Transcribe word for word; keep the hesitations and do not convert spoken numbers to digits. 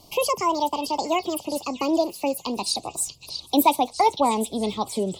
Crucial pollinators that ensure that your plants produce abundant fruits and vegetables. Insects like earthworms even help to